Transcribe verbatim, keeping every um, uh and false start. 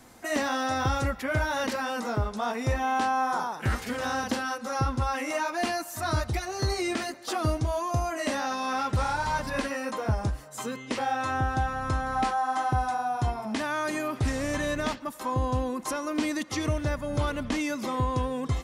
उठना चाहता माहिया उठना चाहता माहिया वे गली विचों मोड़िया बाजरे दा सिता. Now you're hitting up my phone, telling me that you don't ever wanna be alone.